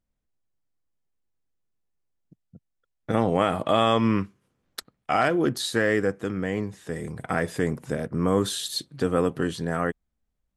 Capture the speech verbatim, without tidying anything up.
Oh wow. Um, I would say that the main thing I think that most developers now are